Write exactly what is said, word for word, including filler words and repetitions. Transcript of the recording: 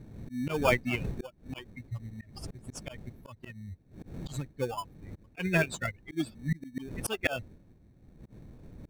no idea what might be coming next, because this guy could fucking just, like, go off. I don't know how to describe it. It was really, really... It's like a...